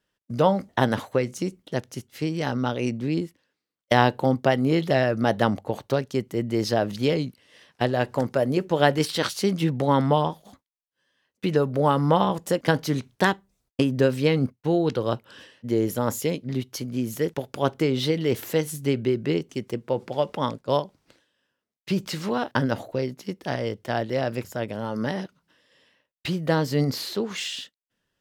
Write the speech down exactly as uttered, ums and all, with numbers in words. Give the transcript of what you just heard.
Donc, Anna-Juezit, la petite fille à Marie-Louise, est accompagnée de Madame Courtois, qui était déjà vieille. Elle l'a accompagnée pour aller chercher du bois mort. Puis le bois mort, tu sais, quand tu le tapes, il devient une poudre. Les anciens l'utilisaient pour protéger les fesses des bébés qui n'étaient pas propres encore. Puis tu vois, Anna-Juezit est allée avec sa grand-mère, puis dans une souche,